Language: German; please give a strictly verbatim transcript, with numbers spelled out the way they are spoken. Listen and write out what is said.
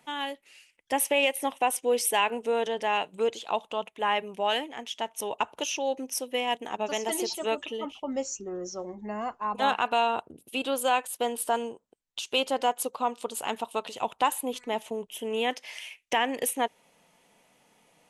Mal, das wäre jetzt noch was, wo ich sagen würde, da würde ich auch dort bleiben wollen, anstatt so abgeschoben zu werden. Aber Das wenn das finde ich jetzt eine gute wirklich, Kompromisslösung, ne? ne, Aber aber wie du sagst, wenn es dann später dazu kommt, wo das einfach wirklich auch das nicht mehr funktioniert, dann ist